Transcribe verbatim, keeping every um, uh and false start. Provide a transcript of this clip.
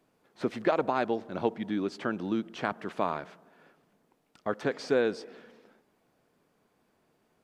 So if you've got a Bible, and I hope you do, let's turn to Luke chapter five. Our text says,